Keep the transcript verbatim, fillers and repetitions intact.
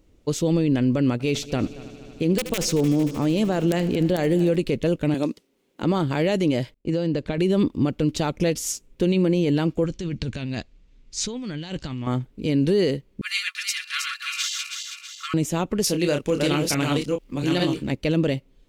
ஓ சோமுவின் நண்பன் மகேஷ் தான். எங்கப்பா சோமு, அவன் ஏன் வரல என்று அழுகையோடு கேட்டாள் கனகம். அம்மா அழாதீங்க, இதோ இந்த கடிதம் மற்றும் சாக்லேட்ஸ் துணிமணி எல்லாம் கொடுத்து விட்டுருக்காங்க. சோமு நல்லா இருக்காம்மா என்று அவனை சாப்பிட சொல்லி வற்புறுத்தினாள் கனகம். நான் கிளம்புறேன்